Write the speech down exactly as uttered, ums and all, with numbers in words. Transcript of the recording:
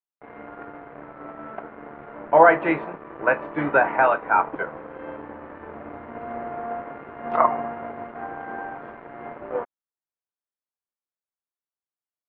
All right, Jason, let's do the helicopter. Oh.